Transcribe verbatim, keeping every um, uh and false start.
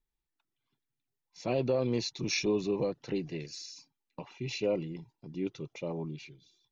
Seidel missed two shows over three days, officially due to travel issues.